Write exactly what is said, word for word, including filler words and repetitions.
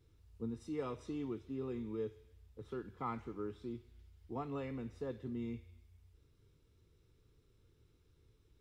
When the C L C was dealing with a certain controversy, one layman said to me,